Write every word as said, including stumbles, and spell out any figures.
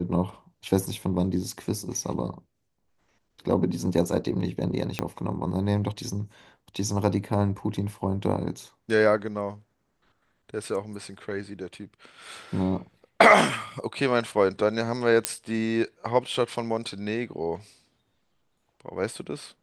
noch. Ich weiß nicht, von wann dieses Quiz ist, aber ich glaube, die sind ja seitdem nicht, werden die ja nicht aufgenommen worden. Dann nehmen doch diesen, diesen radikalen Putin-Freund da als. Ja, ja, genau. Der ist ja auch ein bisschen crazy, der Typ. Ja. Okay, mein Freund, dann haben wir jetzt die Hauptstadt von Montenegro. Boah, weißt du das?